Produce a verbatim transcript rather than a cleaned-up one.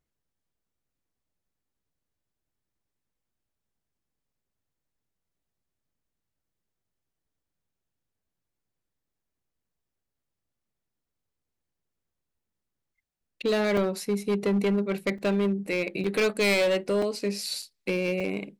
Claro, sí, sí, te entiendo perfectamente. Yo creo que de todos es, eh,